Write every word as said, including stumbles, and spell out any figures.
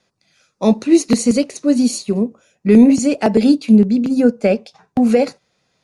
En plus de ses expositions, le musée abrite une bibliothèque, ouverte